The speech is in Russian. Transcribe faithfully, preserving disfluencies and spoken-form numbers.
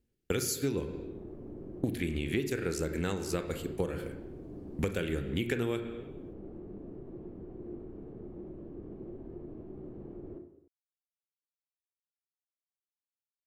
Рассвело. Утренний ветер разогнал запахи пороха. Батальон Никонова